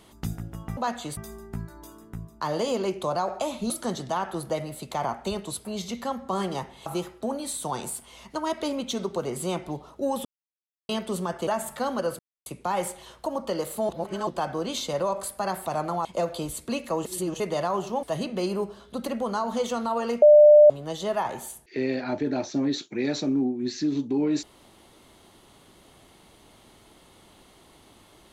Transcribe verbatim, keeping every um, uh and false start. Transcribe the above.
Batista. A lei eleitoral é rígida. Os candidatos devem ficar atentos aos fins de campanha, haver punições. Não é permitido, por exemplo, o uso de elementos materiais das câmaras municipais, como telefone, computador e xerox, para para não é o que explica o juiz federal João Ribeiro do Tribunal Regional Eleitoral de Minas Gerais. É, a vedação é expressa no inciso dois.